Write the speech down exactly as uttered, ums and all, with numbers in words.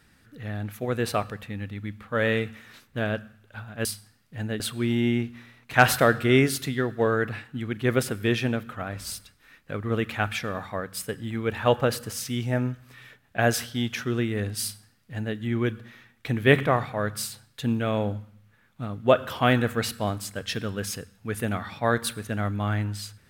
And for this opportunity, we pray that uh, as and that as we cast our gaze to your word, you would give us a vision of Christ that would really capture our hearts, that you would help us to see him as he truly is, and that you would convict our hearts to know uh, what kind of response that should elicit within our hearts, within our minds,